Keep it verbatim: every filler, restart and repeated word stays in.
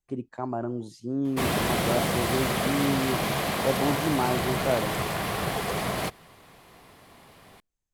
aquele camarãozinho, aquela cervejinha. É bom demais, hein, cara?